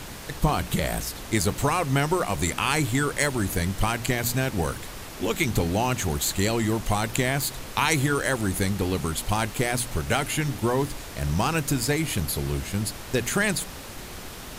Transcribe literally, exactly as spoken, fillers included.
Podcast is a proud member of the I Hear Everything Podcast Network. Looking to launch or scale your podcast? I Hear Everything delivers podcast production, growth, and monetization solutions that transform